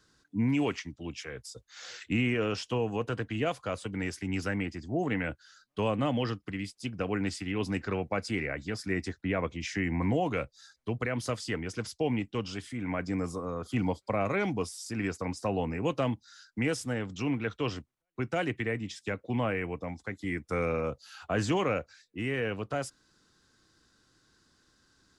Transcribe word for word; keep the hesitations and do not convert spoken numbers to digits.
не очень получается. И что вот эта пиявка, особенно если не заметить вовремя, то она может привести к довольно серьезной кровопотере. А если этих пиявок еще и много, то прям совсем. Если вспомнить тот же фильм, один из э, фильмов про Рэмбо с Сильвестром Сталлоне, его там местные в джунглях тоже пытали периодически, окуная его там в какие-то озера и вытаскивали